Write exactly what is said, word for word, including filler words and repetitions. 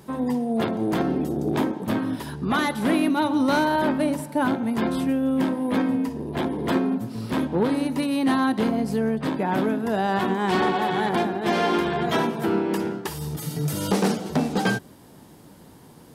My dream of love is coming true within a desert caravan.